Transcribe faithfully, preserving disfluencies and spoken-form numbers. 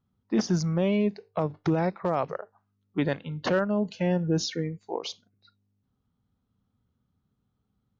This is made of black rubber with an internal canvas reinforcement.